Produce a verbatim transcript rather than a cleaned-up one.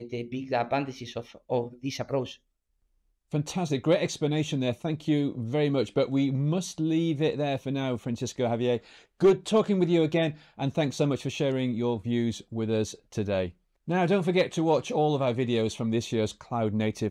the big advantages of, of this approach. Fantastic. Great explanation there. Thank you very much. But we must leave it there for now, Francisco Javier. Good talking with you again. And thanks so much for sharing your views with us today. Now, don't forget to watch all of our videos from this year's Cloud Native